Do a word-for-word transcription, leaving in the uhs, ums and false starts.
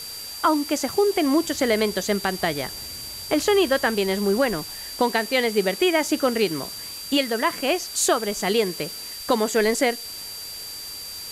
aunque se junten muchos elementos en pantalla. El sonido también es muy bueno, con canciones divertidas y con ritmo, y el doblaje es sobresaliente, como suelen ser